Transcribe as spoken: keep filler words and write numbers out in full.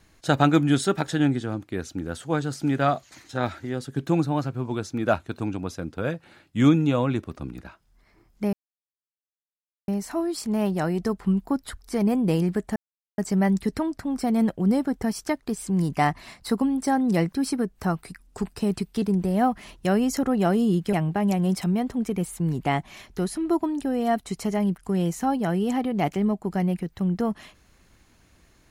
자, 방금 뉴스 박찬영 기자와 함께했습니다. 수고하셨습니다. 자, 이어서 교통 상황 살펴보겠습니다. 교통정보센터의 윤여울 리포터입니다. 네, 서울 시내 여의도 봄꽃 축제는 내일부터 하지만 교통통제는 오늘부터 시작됐습니다. 조금 전 열두 시부터 국회 뒷길인데요. 여의소로 여의 이교 양방향이 전면 통제됐습니다. 또 순복음교회 앞 주차장 입구에서 여의 하류 나들목 구간의 교통도